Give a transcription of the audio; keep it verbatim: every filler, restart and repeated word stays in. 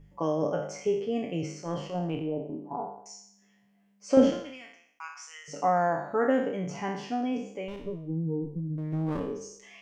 Goal of taking a social media detox. Social media detoxes are heard of intentionally staying away from the noise